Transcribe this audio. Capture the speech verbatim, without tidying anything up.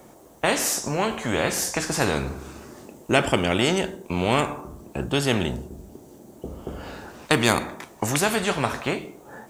S moins Q S, qu'est-ce que ça donne? La première ligne moins la deuxième ligne. Eh bien, vous avez dû remarquer